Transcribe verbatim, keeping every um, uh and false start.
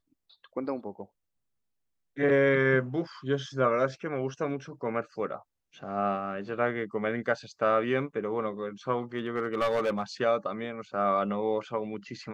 Cuenta un poco. Eh, buf, yo sí, la verdad es que me gusta mucho comer fuera. O sea, es verdad que comer en casa está bien, pero bueno, es algo que yo creo que lo hago demasiado también. O sea, no salgo muchísimo